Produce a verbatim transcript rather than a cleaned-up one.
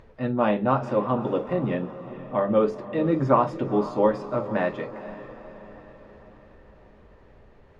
in my not-so-humble opinion, our most inexhaustible source of magic.